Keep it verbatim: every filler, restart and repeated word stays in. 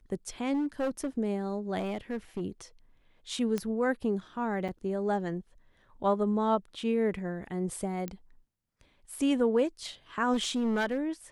The ten coats of mail lay at her feet. She was working hard at the eleventh, while the mob jeered her and said, "See the witch, how she mutters!